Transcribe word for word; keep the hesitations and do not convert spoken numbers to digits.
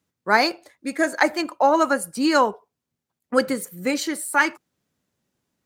right? Because I think all of us deal with this vicious cycle